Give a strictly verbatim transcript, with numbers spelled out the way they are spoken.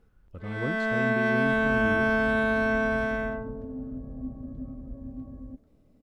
But I won't stay and be ruined by you.